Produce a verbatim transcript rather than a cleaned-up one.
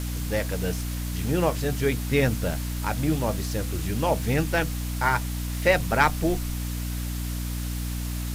nas décadas de mil novecentos e oitenta a mil novecentos e noventa, a FEBRAPO